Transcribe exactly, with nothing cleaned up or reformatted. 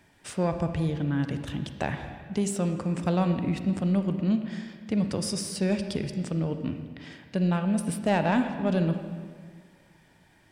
få papirene de trengte. De som kom fra land utenfor Norden, de måtte også søke utenfor Norden. Det nærmeste stedet var det nå.